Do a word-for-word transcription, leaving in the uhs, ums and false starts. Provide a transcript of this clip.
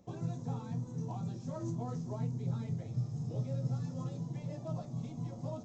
One at a time on the short course right behind me. We'll get a time on each vehicle and keep you posted.